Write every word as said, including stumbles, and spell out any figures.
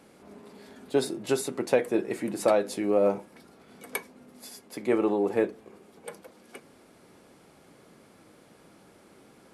Just just to protect it if you decide to uh, to give it a little hit.